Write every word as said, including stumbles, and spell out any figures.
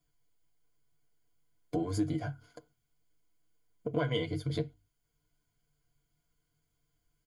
不是地毯，外面也可以出现。